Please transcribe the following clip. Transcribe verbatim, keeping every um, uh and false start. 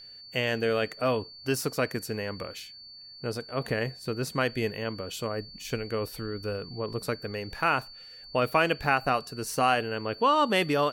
and they're like, oh, this looks like it's an ambush. And I was like, okay, so this might be an ambush, so I shouldn't go through the what looks like the main path. Well, I find a path out to the side, and I'm like, well, maybe I'll